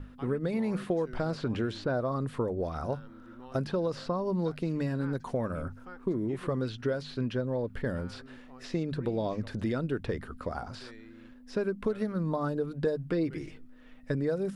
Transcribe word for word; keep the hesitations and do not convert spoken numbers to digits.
The remaining four passengers sat on for a while, until a solemn-looking man in the corner, who, from his dress and general appearance, seemed to belong to the undertaker class, said it put him in mind of a dead baby, and the other